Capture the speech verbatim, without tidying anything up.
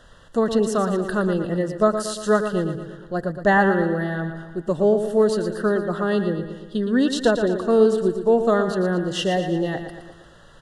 Thornton saw him coming, and his buck struck him like a battering ram. With the whole force of the current behind him, he reached up and closed with both arms around the shaggy neck.